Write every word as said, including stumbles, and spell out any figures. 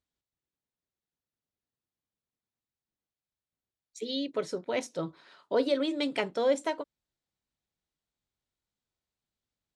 Sí, por supuesto. Oye, Luis, me encantó esta